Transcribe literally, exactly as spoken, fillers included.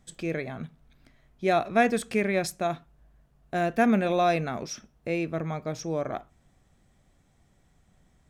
väitöskirjan. Ja väitöskirjasta ää, tämmöinen lainaus, ei varmaankaan suora.